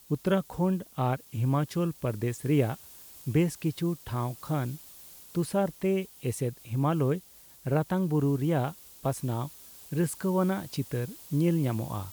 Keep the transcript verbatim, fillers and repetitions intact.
ᱩᱛᱛᱚᱨᱟᱠᱷᱚᱱᱰ ᱟᱨ ᱦᱤᱢᱟᱪᱚᱞ ᱯᱨᱚᱫᱮᱥ ᱨᱮᱭᱟᱜ ᱵᱮᱥ ᱠᱤᱪᱷᱩ ᱴᱷᱟᱣ ᱠᱷᱚᱱ ᱛᱩᱥᱟᱨᱛᱮ ᱮᱥᱮᱫ ᱦᱤᱢᱟᱞᱚᱭ ᱨᱟᱛᱟᱝᱵᱩᱨᱩ ᱨᱮᱭᱟᱜ ᱯᱟᱥᱱᱟᱣ ᱨᱟᱹᱥᱠᱟᱹᱣᱟᱱᱟᱜ ᱪᱤᱛᱟᱹᱨ ᱧᱮᱞ ᱧᱟᱢᱚᱜᱼᱟ ᱾